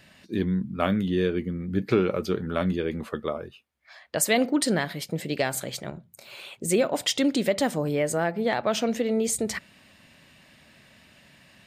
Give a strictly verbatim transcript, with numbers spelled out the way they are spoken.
im langjährigen Mittel, also im langjährigen Vergleich. Das wären gute Nachrichten für die Gasrechnung. Sehr oft stimmt die Wettervorhersage ja aber schon für den nächsten Tag.